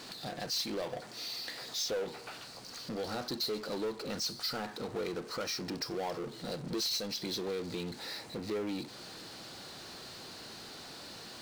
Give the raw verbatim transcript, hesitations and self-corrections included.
uh, at sea level. So we'll have to take a look and subtract away the pressure due to water. Uh, this essentially is a way of being very